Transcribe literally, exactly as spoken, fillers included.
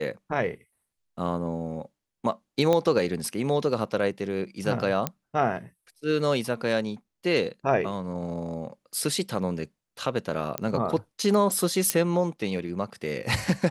て、はい。あの、ま、妹がいるんですけど、妹が働いてる居酒はい。屋、はい。普通の居酒屋に行って、あはい。の、寿司頼んで食べたら、なんかこはい。っちの寿司専門店よりうまくて